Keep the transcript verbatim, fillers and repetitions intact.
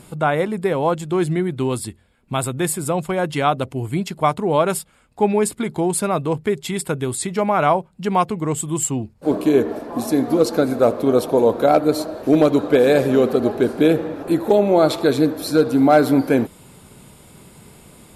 da L D O de dois mil e doze, mas a decisão foi adiada por vinte e quatro horas, como explicou o senador petista Delcídio Amaral, de Mato Grosso do Sul. Porque existem duas candidaturas colocadas, uma do P R e outra do P P, e como acho que a gente precisa de mais um tempo.